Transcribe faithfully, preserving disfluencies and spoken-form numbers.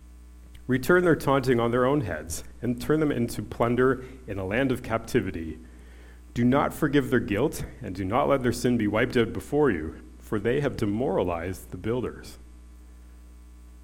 Return their taunting on their own heads, and turn them into plunder in a land of captivity. Do not forgive their guilt, and do not let their sin be wiped out before you, for they have demoralized the builders.